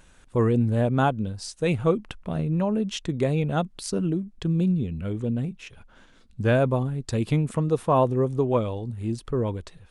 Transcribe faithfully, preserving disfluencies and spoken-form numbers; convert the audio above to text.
for in their madness they hoped by knowledge to gain absolute dominion over nature, thereby taking from the Father of the world his prerogative.